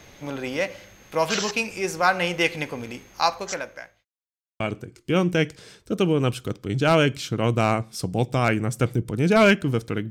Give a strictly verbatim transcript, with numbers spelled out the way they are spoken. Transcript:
मिल रही है, profit booking इस बार नहीं देखने को मिली. आपको क्या लगता है? Czwartek, piątek, to to było na przykład poniedziałek, środa, sobota i następny poniedziałek, we wtorek